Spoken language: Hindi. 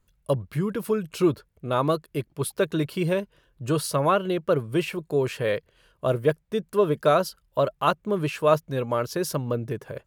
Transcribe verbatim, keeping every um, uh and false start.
अ ब्यूटीफ़ुल ट्रुथ नामक एक पुस्तक लिखी है जो संवारने पर विश्वकोश है और व्यक्तित्व विकास और आत्मविश्वास निर्माण से संबंधित है।